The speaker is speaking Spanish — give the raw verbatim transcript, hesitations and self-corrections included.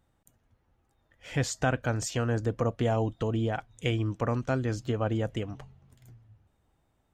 Gestar canciones de propia autoría e impronta les llevaría tiempo.